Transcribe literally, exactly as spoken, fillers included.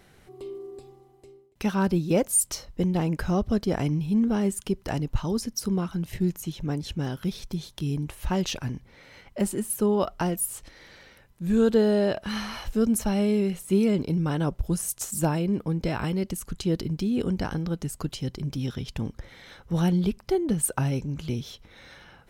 Gerade jetzt, wenn dein Körper dir einen Hinweis gibt, eine Pause zu machen, fühlt sich manchmal richtiggehend falsch an. Es ist so, als würde, würden zwei Seelen in meiner Brust sein und der eine diskutiert in die und der andere diskutiert in die Richtung. Woran liegt denn das eigentlich?